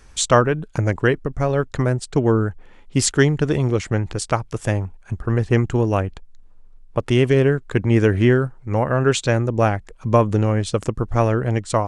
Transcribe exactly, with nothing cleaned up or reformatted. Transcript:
started, and the great propeller commenced to whir, he screamed to the Englishman to stop the thing and permit him to alight. But the aviator could neither hear nor understand the black above the noise of the propeller and exhaust.